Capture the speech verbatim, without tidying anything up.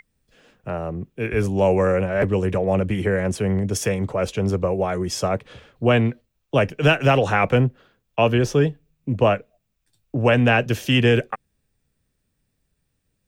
um, is lower, and I really don't want to be here answering the same questions about why we suck. When like that, that'll happen, obviously, but when that defeated